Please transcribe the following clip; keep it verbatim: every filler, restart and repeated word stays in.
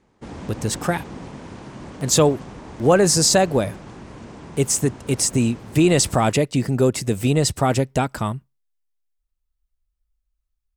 with this crap. And so what is the segue? It's the it's the Venus Project. You can go to the venus project dot com.